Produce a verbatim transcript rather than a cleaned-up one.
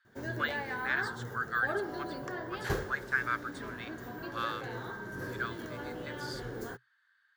playing Madison Square Garden is a once, once in a lifetime opportunity. Um, you know, it, it, it's